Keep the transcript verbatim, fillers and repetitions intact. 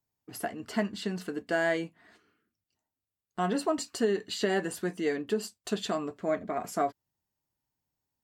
we set intentions for the day. And I just wanted to share this with you and just touch on the point about self.